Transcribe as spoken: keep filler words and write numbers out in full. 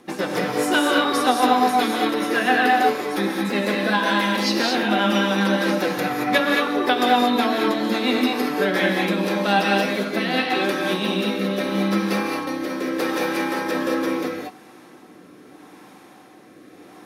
Some songs that to take back your mind. Go, go, go, me. There ain't nobody better than me.